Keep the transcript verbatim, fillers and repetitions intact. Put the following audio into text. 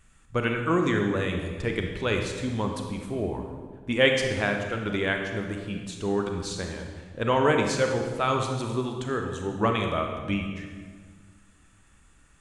But an earlier laying had taken place two months before. The eggs had hatched under the action of the heat stored in the sand, and already several thousands of little turtles were running about the beach.